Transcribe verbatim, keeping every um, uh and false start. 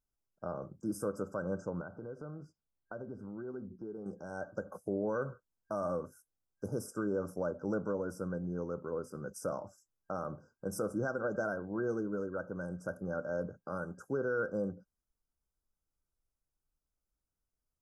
um, these sorts of financial mechanisms, I think is really getting at the core of the history of like liberalism and neoliberalism itself. Um, and so if you haven't read that, I really, really recommend checking out Ed on Twitter. And